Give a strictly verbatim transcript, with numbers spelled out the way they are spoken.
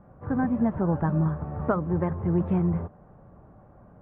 quatre-vingt-dix-neuf euros par mois. Portes ouvertes ce week-end.